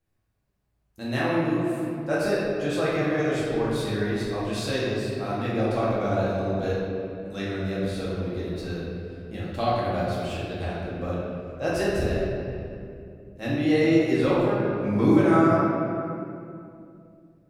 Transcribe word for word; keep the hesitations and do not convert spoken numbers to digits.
And now we move that's it, just like every other sports series, I'll just say this, uh, maybe I'll talk about it a little bit later in the episode when we get into, you know, talking about some shit that happened, but that's it today. N B A is over, moving on.